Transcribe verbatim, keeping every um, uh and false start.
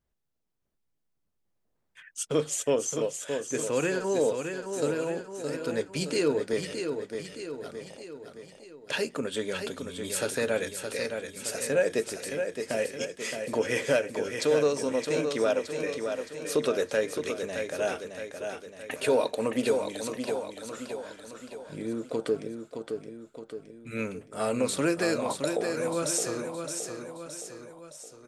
そうそうそう。で、それを、それを、それを、えっとね、ビデオで、ビデオで、ビデオで、体育の授業の時に見させられて、させられて、させられてって言って、語弊があるけど、ちょうどその天気悪くて、外で体育できないから、今日はこのビデオは、このビデオは、このビデオは、このビデオは、いうことで、いうことで、いうことで、うん、あの、それで、それで、これはすごい。